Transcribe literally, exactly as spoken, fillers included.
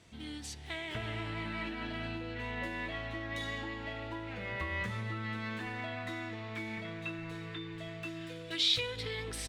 his hand. A shooting